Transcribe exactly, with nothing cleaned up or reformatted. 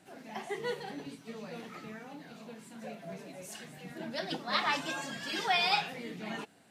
I'm really glad I get to do it.